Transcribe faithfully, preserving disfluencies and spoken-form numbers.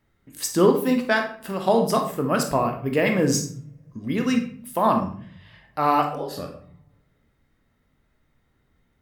still think that holds up for the most part. The game is really fun. Uh, also,